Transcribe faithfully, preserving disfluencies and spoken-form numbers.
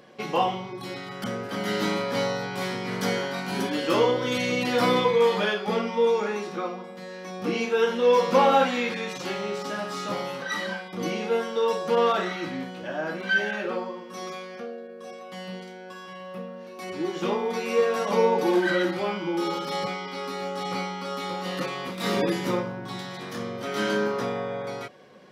Bomb. There's only Hugo had one more he's gone, leaving nobody to sing his sad song, leaving nobody to carry it on. There's only a Hugo had one more he's gone.